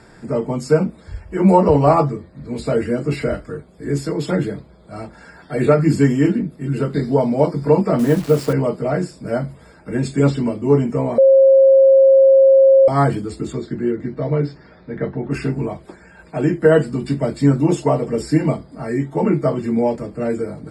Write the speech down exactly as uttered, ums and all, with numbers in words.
O que estava acontecendo? Eu moro ao lado de um sargento Shepard. Esse é o sargento. Tá? Aí já avisei ele, ele já pegou a moto prontamente, já saiu atrás, né? A gente tem a filmadora, então a das pessoas que veio aqui e tal, mas daqui a pouco eu chego lá. Ali perto do Tipatinha, duas quadras para cima, aí como ele estava de moto atrás da,